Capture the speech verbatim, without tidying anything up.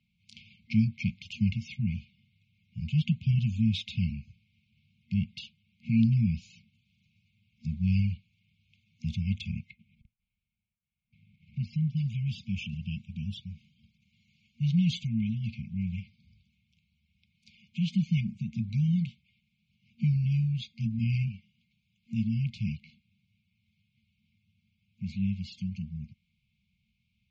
Job chapter twenty-three, and just a part of verse ten. But he knoweth the way that I take. There's something very special about the gospel. There's no story like it, really. Just to think that the God who knows the way that I take, his love is still to work.